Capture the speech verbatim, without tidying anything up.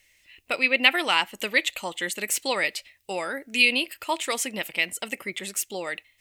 But we would never laugh at the rich cultures that explore it, or the unique cultural significance of the creatures explored.